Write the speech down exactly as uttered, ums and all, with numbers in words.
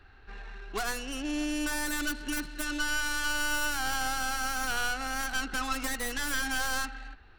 وأنا لمسنا السماء فوجدناها